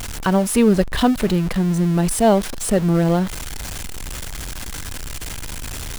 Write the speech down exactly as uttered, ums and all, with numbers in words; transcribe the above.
I don't see where the comforting comes in myself, said Marilla.